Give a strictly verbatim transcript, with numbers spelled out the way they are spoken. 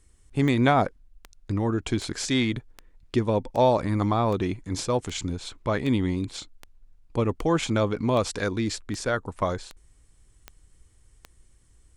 He may not, in order to succeed, give up all animality and selfishness by any means, but a portion of it must at least be sacrificed.